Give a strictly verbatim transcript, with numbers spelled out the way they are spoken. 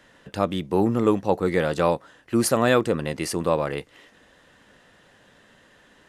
ထားပြီးဘုံနှလုံးဖောက်ခွဲခဲ့တာကြောင့်လူ၁၅ယောက်ထက်မနည်းသေဆုံးသွားပါတယ်။